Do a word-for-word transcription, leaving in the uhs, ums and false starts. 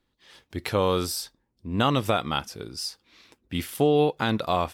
because none of that matters. Before and after